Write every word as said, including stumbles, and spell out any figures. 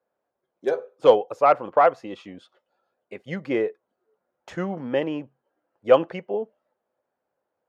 Yep. So aside from the privacy issues, if you get too many young people